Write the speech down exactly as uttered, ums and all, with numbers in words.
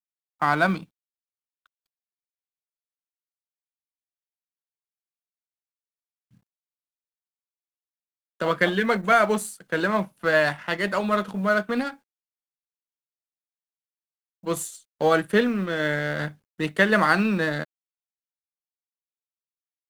عالمي. طب اكلمك بقى، بص اكلمك في حاجات اول مره تاخد بالك منها. بص هو الفيلم آه، بيتكلم عن